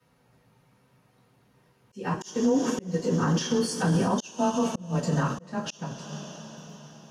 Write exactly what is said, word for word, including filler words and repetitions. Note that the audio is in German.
Die Abstimmung findet im Anschluss an die Aussprache von heute Nachmittag statt.